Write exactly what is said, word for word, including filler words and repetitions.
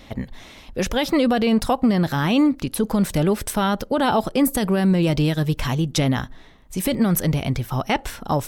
Wir sprechen über den trockenen Rhein, die Zukunft der Luftfahrt oder auch Instagram-Milliardäre wie Kylie Jenner. Sie finden uns in der N T V-App, auf